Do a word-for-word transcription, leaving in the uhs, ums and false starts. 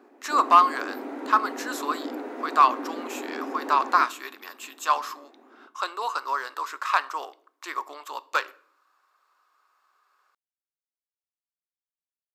这帮人他们之所以会到中学会到大学里面去教书，很多很多人都是看重这个工作本